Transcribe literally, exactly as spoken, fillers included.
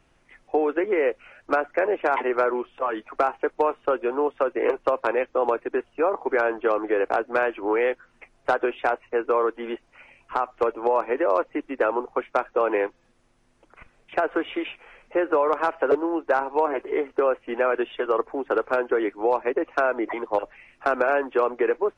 حوزه مسکن شهری و روستایی تو بحث بازسازی و نوسازی انصافاً اقدامات بسیار خوبی انجام گرفت. از مجموعه صد و شصت هزار و دویست و هفتاد واحد آسیب دیدمون خوشبختانه شصت و شش هزار و هفتصد و نوزده واحد احداثی، نود و شش هزار و پانصد و پنجاه و یک واحد تعمیری اینها همه انجام گرفت.